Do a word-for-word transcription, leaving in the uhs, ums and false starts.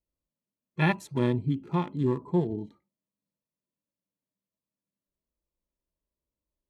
That's when he caught your cold.